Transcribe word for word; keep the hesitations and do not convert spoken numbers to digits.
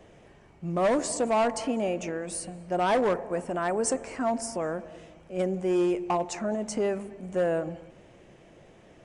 Most of our teenagers that I work with, and I was a counselor in the alternative, the